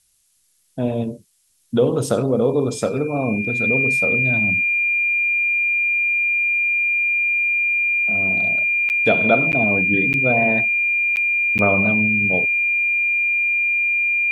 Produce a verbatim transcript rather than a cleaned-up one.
Ờ, đố lịch sử và đố tôi lịch sử đúng không? Tôi sẽ đố lịch sử nha. Ờ, trận đánh nào diễn ra vào năm một